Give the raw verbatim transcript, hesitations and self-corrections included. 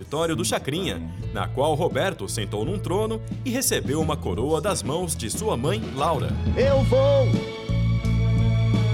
escritório do Chacrinha, na qual Roberto sentou num trono e recebeu uma coroa das mãos de sua mãe, Laura. Eu vou